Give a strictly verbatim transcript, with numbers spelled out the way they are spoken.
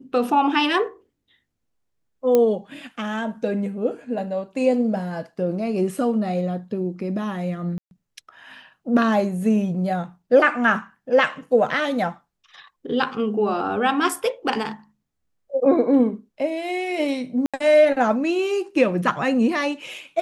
perform hay lắm. Ồ, à tớ nhớ lần đầu tiên mà tớ nghe cái show này là từ cái bài um, bài gì nhở? Lặng à? Lặng của ai nhở? Lặng của Ramastic bạn ạ. Ừ ừ. Ê, mê lắm ý, kiểu giọng anh ấy hay. Ê,